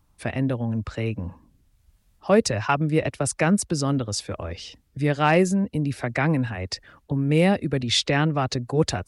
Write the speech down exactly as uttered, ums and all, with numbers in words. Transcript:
Veränderungen prägen. Heute haben wir etwas ganz Besonderes für euch. Wir reisen in die Vergangenheit, um mehr über die Sternwarte Gotha